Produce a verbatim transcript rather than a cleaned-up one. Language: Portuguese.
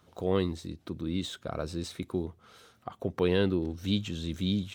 coins e tudo isso, cara. Às vezes fico acompanhando vídeos e vídeos